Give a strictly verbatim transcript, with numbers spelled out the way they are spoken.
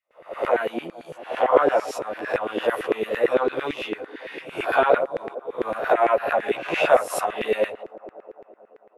pra ir trabalhar, sabe? Ela já foi dez horas do meu dia. E, cara, tá, tá bem puxado, sabe? É,